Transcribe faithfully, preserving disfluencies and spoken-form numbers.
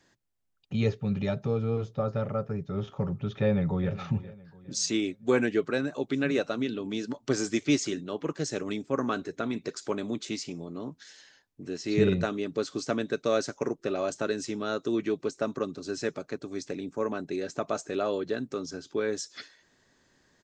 y expondría a todos esos- todas esas ratas y todos los corruptos que hay en el gobierno. Sí, bueno, yo pre- opinaría también lo mismo. Pues es difícil, ¿no? Porque ser un informante también te expone muchísimo, ¿no? Es decir, Sí, también pues justamente toda esa corruptela va a estar encima tuyo, pues tan pronto se sepa que tú fuiste el informante y ya destapaste la olla, entonces pues